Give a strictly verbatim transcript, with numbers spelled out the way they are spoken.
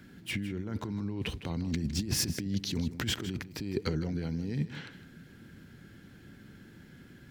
Tu l'un comme l'autre parmi les dix C P I qui ont le plus collecté euh, l'an dernier.